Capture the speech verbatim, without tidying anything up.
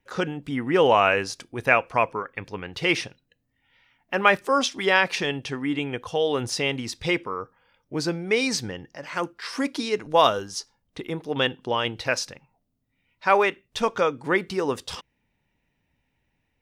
couldn't be realized without proper implementation. And my first reaction to reading Nicole and Sandy's paper was amazement at how tricky it was to implement blind testing, how it took a great deal of time